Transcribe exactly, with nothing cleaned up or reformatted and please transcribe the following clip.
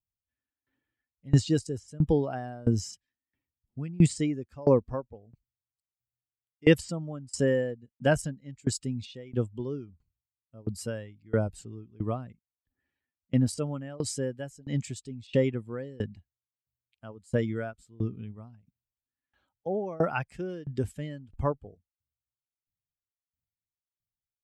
And it's just as simple as when you see the color purple, if someone said, that's an interesting shade of blue, I would say, you're absolutely right. And if someone else said, that's an interesting shade of red, I would say, you're absolutely right. Or I could defend purple.